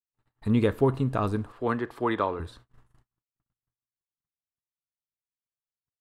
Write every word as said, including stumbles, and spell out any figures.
and you get fourteen thousand four hundred forty dollars.